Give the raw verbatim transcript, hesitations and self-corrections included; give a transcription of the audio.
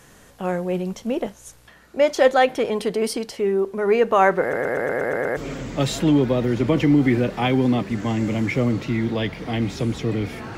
are waiting to meet us. Mitch, I'd like to introduce you to Maria Barber. A slew of others, a bunch of movies that I will not be buying, but I'm showing to you like I'm some sort of